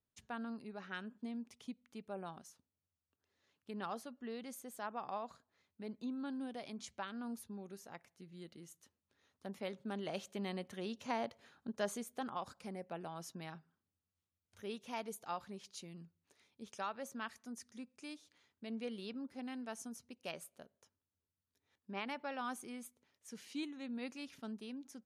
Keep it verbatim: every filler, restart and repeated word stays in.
Spannung überhand nimmt, kippt die Balance. Genauso blöd ist es aber auch, wenn immer nur der Entspannungsmodus aktiviert ist. Dann fällt man leicht in eine Trägheit und das ist dann auch keine Balance mehr. Trägheit ist auch nicht schön. Ich glaube, es macht uns glücklich, wenn wir leben können, was uns begeistert. Meine Balance ist, so viel wie möglich von dem zu